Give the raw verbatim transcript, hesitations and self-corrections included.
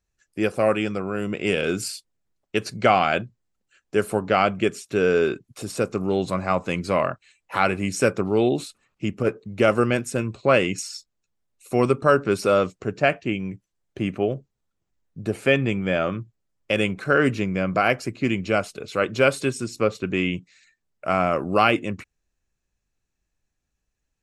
the authority in the room is. It's God. Therefore, God gets to, to set the rules on how things are. How did he set the rules? He put governments in place for the purpose of protecting people, defending them, and encouraging them by executing justice, right? Justice is supposed to be uh, right and